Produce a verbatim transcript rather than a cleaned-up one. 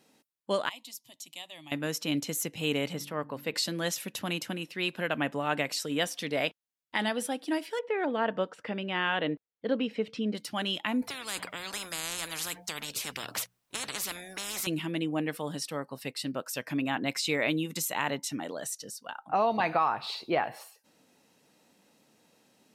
Well, I just put together my most anticipated historical fiction list for twenty twenty-three, put it on my blog actually yesterday. And I was like, you know, I feel like there are a lot of books coming out and it'll be fifteen to twenty. I'm through like early May and there's like thirty-two books. It is amazing how many wonderful historical fiction books are coming out next year. And you've just added to my list as well. Oh my gosh. Yes.